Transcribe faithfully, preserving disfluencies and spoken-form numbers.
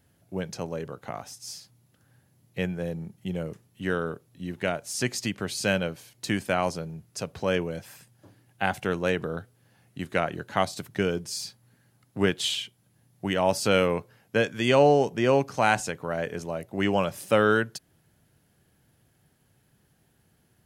went to labor costs. And then, you know, you're, you've got sixty percent of two thousand to play with after labor. You've got your cost of goods, which we also, the, the old, the old classic, right, is like, we want a third